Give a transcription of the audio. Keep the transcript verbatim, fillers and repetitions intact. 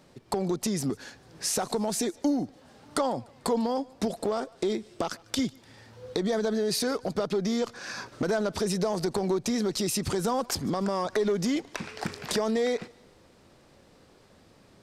congotisme, ça a commencé où? Quand? Comment? Pourquoi? Et par qui? Eh bien, mesdames et messieurs, on peut applaudir Madame la présidente de Congotisme qui est ici présente, Maman Elodie, qui en est